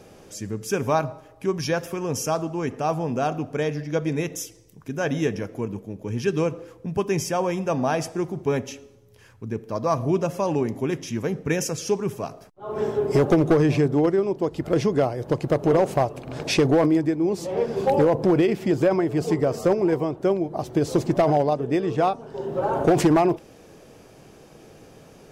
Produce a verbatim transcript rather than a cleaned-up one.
Possível observar que o objeto foi lançado do oitavo andar do prédio de gabinetes, o que daria, de acordo com o corregedor, um potencial ainda mais preocupante. O deputado Arruda falou em coletiva à imprensa sobre o fato. Eu, como corregedor, eu não estou aqui para julgar, eu estou aqui para apurar o fato. Chegou a minha denúncia, eu apurei, fizemos uma investigação, levantamos as pessoas que estavam ao lado dele, já confirmaram.